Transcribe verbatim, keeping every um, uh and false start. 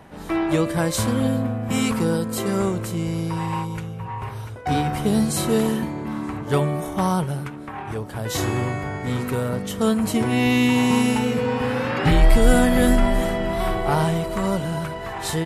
又开始一个秋季，一片雪融化了，又开始一个春季。一个人爱过了，